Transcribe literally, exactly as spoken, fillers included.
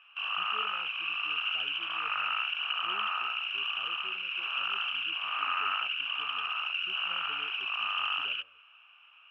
শীতের মাসগুলিতে সাইবেরীয় হাঁস, ক্রেঞ্চ ও সারসের মতো অনেক বিদেশি পরিযায়ী পাখির জন্য সুখনা হল একটি পাখিরালয়।